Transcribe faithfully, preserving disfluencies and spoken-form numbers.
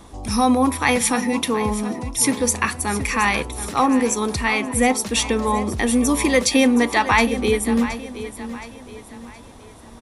Hormonfreie Verhütung, Zyklusachtsamkeit, Frauengesundheit, Selbstbestimmung. Es sind so viele Themen mit dabei gewesen.